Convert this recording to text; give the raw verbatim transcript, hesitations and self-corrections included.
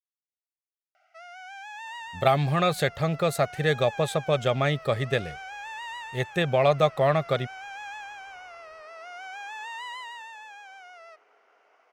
ବ୍ରାହ୍ମଣ ଶେଠଙ୍କ ସାଥିରେ ଗପସପ ଜମାଇ କହିଦେଲେ, ଏତେ ବଳଦ କ'ଣ କରି